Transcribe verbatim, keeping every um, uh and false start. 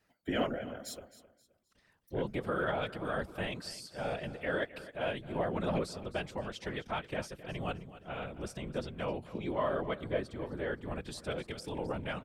beyond right now. So we'll give her uh, give her our thanks. Uh, and Eric, uh, you are one of the hosts of the Benchwarmers Trivia Podcast. If anyone uh, listening doesn't know who you are or what you guys do over there, do you want to just uh, give us a little rundown?